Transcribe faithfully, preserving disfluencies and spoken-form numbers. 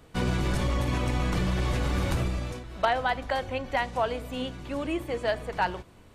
biomedical think tank policy Curie से से ताल्लुक